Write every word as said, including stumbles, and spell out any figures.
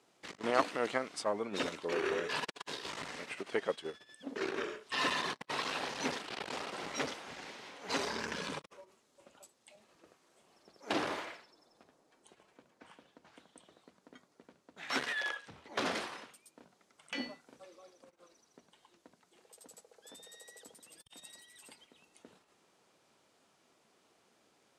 Bunu yapmıyorken saldırmayacağım kolay kolay. Bak şu tek atıyor.